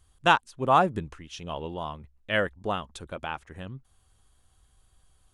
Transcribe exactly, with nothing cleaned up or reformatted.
That's what I've been preaching all along, Eric Blount took up after him.